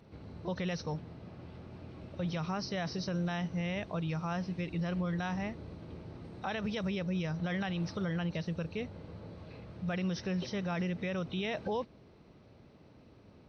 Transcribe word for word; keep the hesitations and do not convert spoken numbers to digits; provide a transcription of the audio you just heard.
Okay let's go. और यहाँ से ऐसे चलना है और यहाँ से फिर इधर मुड़ना है। अरे भैया भैया भैया लड़ना नहीं, मुझको लड़ना नहीं। कैसे करके बड़ी मुश्किल से गाड़ी रिपेयर होती है। ओ